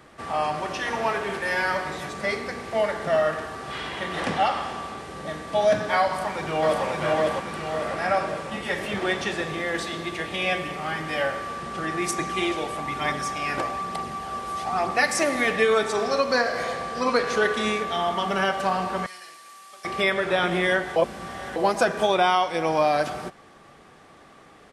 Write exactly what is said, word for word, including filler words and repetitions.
Um, what you're going to want to do now is just take the component card, pick it up, and pull it out from the door, from the door, from the door. And that'll give you a few inches in here so you can get your hand behind there to release the cable from behind this handle. Um, next thing we're going to do, it's a little bit, a little bit tricky. Um, I'm going to have Tom come in and put the camera down here. But once I pull it out, it'll uh,